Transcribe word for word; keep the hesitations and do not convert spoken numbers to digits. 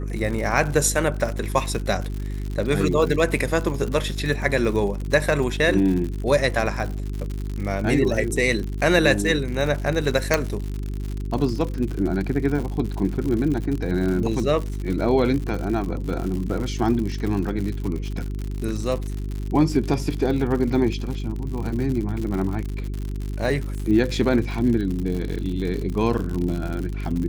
يعني عدّى السنة بتاعة الفحص بتاعته، طب افرض هو أيوه، أيوه. دلوقتي كفاءته ما تقدرش تشيل الحاجة اللي جوّه، دخل وشال إمم. وقعت على حد، طب ما مين اللي أيوه، أيوه. هيتسأل؟ أنا اللي إمم. هاتسأل إن أنا أنا اللي دخّلته. آه بالضبط، أنت أنا كده، كده باخد confirm منّك أنت، يعني أنا باخد بالضبط. الأول أنت أنا ب ب أنا ما بيبقاش عندي مشكلة إن الراجل يدخل ويشتغل. بالضبط. once بتاع الsafety قال لي الراجل ده ما يشتغلش، أنا باقول له أمان يا معلم أنا معاك. أيوه. إياكش بقى نتحمّل ال الإيجار ما نتحمّلوش